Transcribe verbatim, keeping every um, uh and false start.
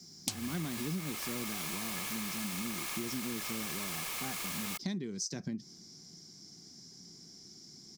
In my mind, he doesn't really throw that well when he's on the move. He doesn't really throw that well off platform. What he can do is step into